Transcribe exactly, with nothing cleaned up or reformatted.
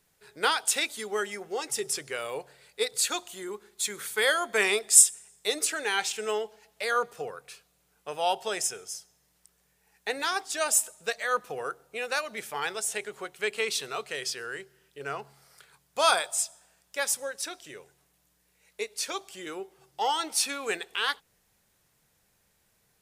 not take you where you wanted to go. It took you to Fairbanks International Airport, of all places. And not just the airport. You know, that would be fine. Let's take a quick vacation. Okay, Siri, you know. But guess where it took you? It took you onto an act